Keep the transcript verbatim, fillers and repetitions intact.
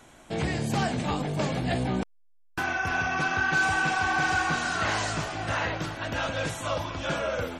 Another soldier.